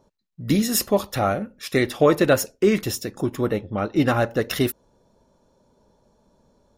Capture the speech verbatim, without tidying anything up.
Dieses Portal stellt heute das älteste Kulturdenkmal innerhalb der Krefelder